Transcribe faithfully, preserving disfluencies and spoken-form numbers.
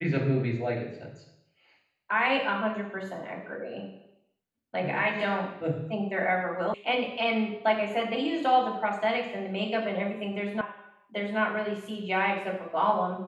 These are movies like it since. I a hundred percent agree. Like, I don't think there ever will. And and like I said, they used all the prosthetics and the makeup and everything. There's not there's not really C G I except for Gollum.